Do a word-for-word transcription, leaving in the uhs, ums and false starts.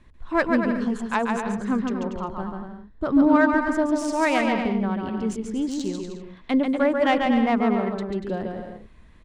Partly because I was uncomfortable, Papa, but more because I was sorry I had been naughty and displeased you, and afraid that I can never learn to be good.